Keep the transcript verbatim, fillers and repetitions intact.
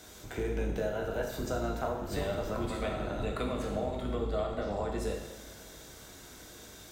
Okay, denn der Rest von seiner Tauben. Ja, gut, ich meine, da können wir uns ja morgen drüber unterhalten, aber heute ist er